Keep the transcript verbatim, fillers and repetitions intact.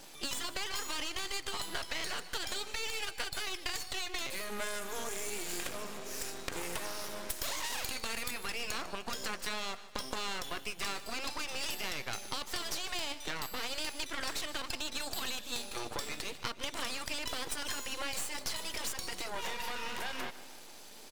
Isabel और वरीना ने तो अपना पहला कदम भी नहीं रखा था इंडस्ट्री में। मैं हूँ हीरो तेरा। के बारे में वरीना उनको चाचा पापा भतीजा कोई ना कोई मिल ही जाएगा। आप समझी में क्या भाई ने अपनी प्रोडक्शन कंपनी क्यों खोली थी? क्यों खोली थी? अपने भाइयों के लिए पाँच साल का बीमा इससे अच्छा नहीं कर सकते थे वो?